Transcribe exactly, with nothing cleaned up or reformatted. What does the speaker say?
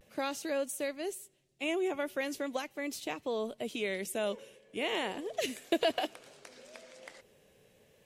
Crossroads service, and we have our friends from Blackburns Chapel here. So, yeah.